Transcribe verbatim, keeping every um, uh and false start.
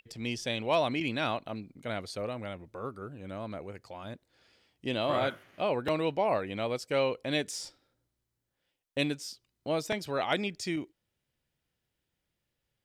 to me saying, well, I'm eating out. I'm going to have a soda. I'm going to have a burger. You know, I'm at with a client. You know, right. I, oh, we're going to a bar. You know, let's go. And it's, and it's one of those things where I need to,